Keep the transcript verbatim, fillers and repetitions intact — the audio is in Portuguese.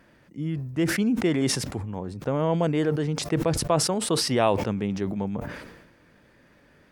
e define interesses por nós. Então é uma maneira da gente ter participação social também, de alguma maneira.